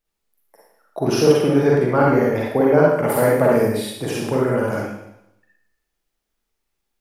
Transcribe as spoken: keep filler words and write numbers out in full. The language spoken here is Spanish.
Cursó estudios de primaria en la Escuela Rafael Paredes, de su pueblo natal.